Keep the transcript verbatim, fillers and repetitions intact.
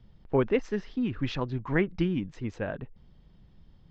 For this is he who shall do great deeds, he said.